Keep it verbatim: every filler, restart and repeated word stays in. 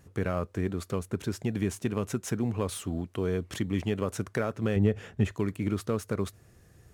Piráty. Dostal jste přesně dvě stě dvacet sedm hlasů, to je přibližně dvacetkrát méně, než kolik jich dostal Starosta.